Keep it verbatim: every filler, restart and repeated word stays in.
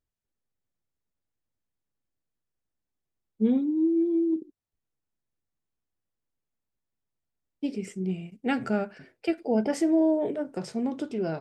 うーん。いいですね。なんか、結構私も、なんかその時は